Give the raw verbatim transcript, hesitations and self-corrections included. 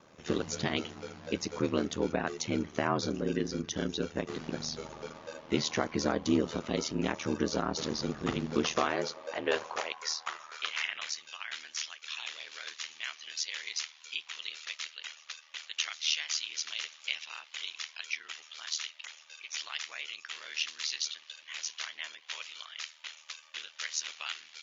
fill its tank, it's equivalent to about ten thousand litres in terms of effectiveness. This truck is ideal for facing natural disasters including bushfires and earthquakes. It handles environments like highway roads and mountainous areas equally effectively. The truck's chassis is made of F R P, a durable plastic. It's lightweight and corrosion resistant and has a dynamic body line. With a press of a button,